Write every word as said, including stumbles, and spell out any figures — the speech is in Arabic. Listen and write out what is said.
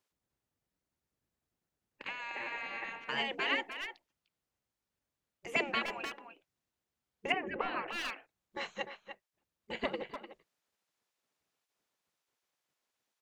آه، فضل البلد. زيمبابوي. زنزبار.